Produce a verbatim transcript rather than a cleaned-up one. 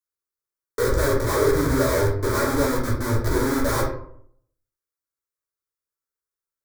Deshalb halten wir auch gemeinsame Definitionen ab.